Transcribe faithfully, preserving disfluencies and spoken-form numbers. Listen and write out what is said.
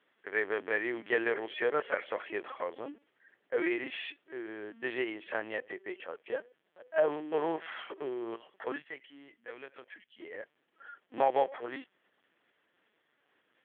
Rêveberi u Rusya'da sersaxiyet xazın. Everiş dece insaniyet epeyçatya. Ev maruf polisteki devleta Türkiye. Nava polis